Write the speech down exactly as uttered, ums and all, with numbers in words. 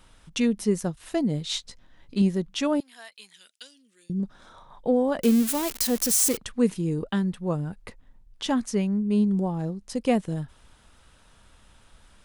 duties are finished, either join her in her own room or invite her to sit with you and work, chatting meanwhile together.